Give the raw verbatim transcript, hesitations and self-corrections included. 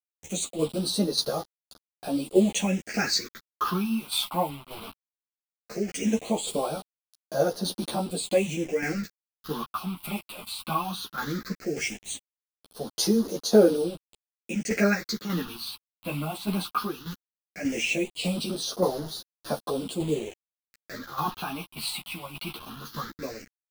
the Squadron Sinister and the all-time classic Kree Stronghold. Caught in the crossfire, Earth has become the staging ground for a conflict of star-spanning proportions. For two eternal, intergalactic enemies, the merciless Kree and the shape-changing Skrulls, have gone to war, and our planet is situated on the front line.